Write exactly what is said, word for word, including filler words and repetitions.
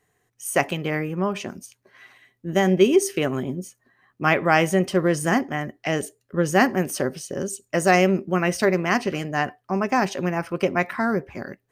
secondary emotions. Then these feelings might rise into resentment as resentment surfaces as I am when I start imagining that, oh my gosh, I'm going to have to go get my car repaired.